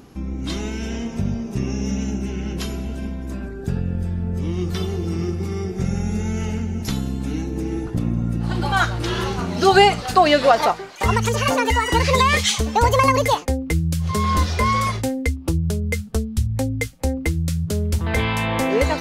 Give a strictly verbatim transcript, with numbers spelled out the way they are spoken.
너 왜 또 여기 왔어? 엄마 잠시 하나씩 안 될 것 같아서 계속 하는 거야? 너 오지 말라고 그랬지?